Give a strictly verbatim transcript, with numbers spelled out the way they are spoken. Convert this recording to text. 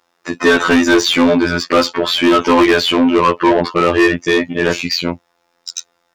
Déthéâtralisation des espaces poursuit l'interrogation du rapport entre la réalité et la fiction.